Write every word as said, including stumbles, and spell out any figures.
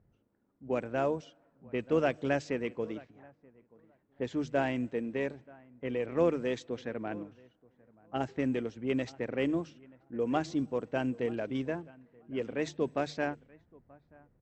Guardaos de toda clase de codicia. Jesús da a entender el error de estos hermanos. Hacen de los bienes terrenos lo más importante en la vida y el resto pasa